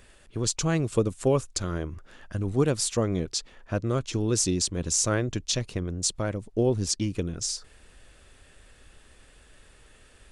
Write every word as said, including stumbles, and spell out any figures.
He was trying for the fourth time, and would have strung it had not Ulysses made a sign to check him in spite of all his eagerness.